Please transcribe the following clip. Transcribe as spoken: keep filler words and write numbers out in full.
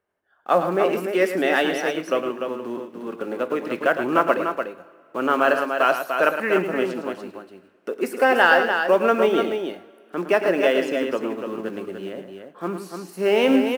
अब हमें इस केस में आईएसआई की प्रॉब्लम को दूर दूर करने का कोई तरीका ढूंढना पड़ेगा, वरना हमारे पास करप्टेड इंफॉर्मेशन पहुंचेगी। तो इसका इलाज प्रॉब्लम नहीं है। हम क्या करेंगे आईएसआई की प्रॉब्लम को दूर करने के लिए? हम सेम